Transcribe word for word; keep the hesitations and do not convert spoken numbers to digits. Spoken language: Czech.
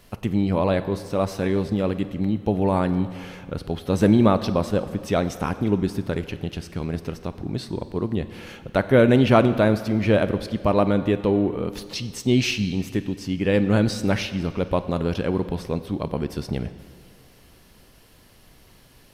ale jako zcela seriózní a legitimní povolání. Spousta zemí má třeba své oficiální státní lobbysty, tady včetně Českého ministerstva průmyslu a podobně. Tak není žádným tajemstvím, že Evropský parlament je tou vstřícnější institucí, kde je mnohem snazší zaklepat na dveře europoslanců a bavit se s nimi.